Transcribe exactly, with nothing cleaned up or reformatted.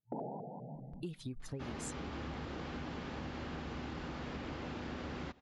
If you please.